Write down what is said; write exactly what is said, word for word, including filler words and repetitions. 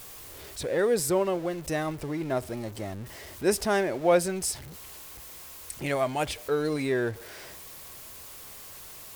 So Arizona went down three nothing again. This time it wasn't, you know, a much earlier